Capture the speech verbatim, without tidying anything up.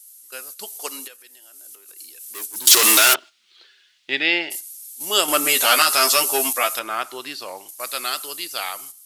ก็ทุกคนจะเป็นอย่างนั้นโดยละเอียดโดยปุถุชนนะทีนี้เมื่อมันมีฐานะทางสังคมปรารถนาตัวที่สองปรารถนาตัวที่สาม